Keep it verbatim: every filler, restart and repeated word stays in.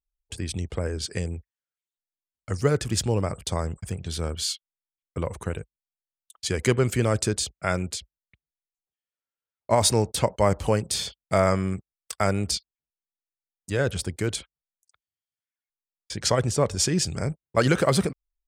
to these new players in a relatively small amount of time, I think deserves a lot of credit. So yeah, good win for United, and Arsenal top by a point. Um, and yeah, just a good, it's an exciting start to the season, man. Like you look at, I was looking at